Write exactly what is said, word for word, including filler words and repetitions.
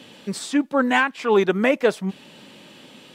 supernaturally to make us